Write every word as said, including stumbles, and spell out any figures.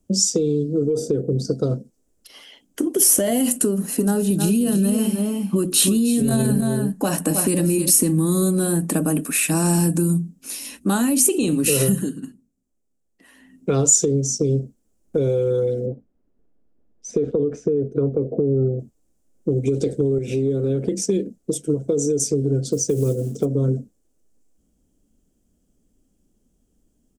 Sim, e você, como você tá? Tudo certo, final de Final de dia, dia, né? né? Rotina, Uhum. quarta-feira, meio de semana, trabalho puxado, mas seguimos. Aham. Ah, sim, sim. É, você falou que você trampa com, com biotecnologia, né? O que que você costuma fazer assim durante a sua semana no trabalho?